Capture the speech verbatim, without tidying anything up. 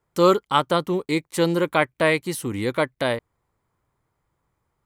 तर आतां तूं एक चंद्र काडटाय की सूर्य काडटाय?